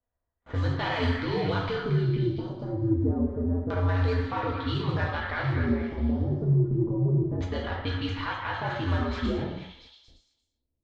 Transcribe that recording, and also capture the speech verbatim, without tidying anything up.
Sementara itu, Wakil Pemimpin Partai Hijau Martin Faruqi mengatakan pemimpin komunitas dan aktivis hak asasi manusia